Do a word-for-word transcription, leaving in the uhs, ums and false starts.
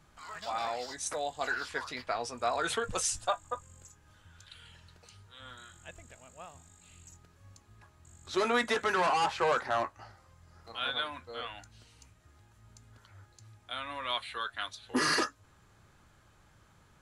Wow, we stole one hundred fifteen thousand dollars worth of stuff. I think that went well. So when do we dip into our offshore account? I don't know. I don't know what offshore account's for.